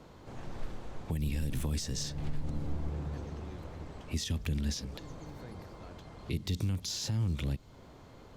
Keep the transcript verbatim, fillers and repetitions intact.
when he heard voices. He stopped and listened. It did not sound like